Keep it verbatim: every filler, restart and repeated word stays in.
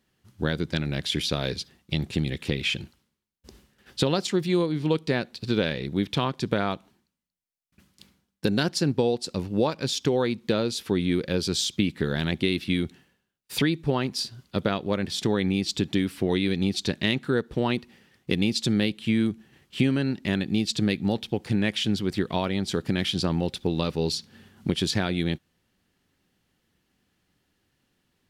rather than an exercise in communication. So let's review what we've looked at today. We've talked about the nuts and bolts of what a story does for you as a speaker. And I gave you three points about what a story needs to do for you. It needs to anchor a point. It needs to make you human, and it needs to make multiple connections with your audience or connections on multiple levels, which is how you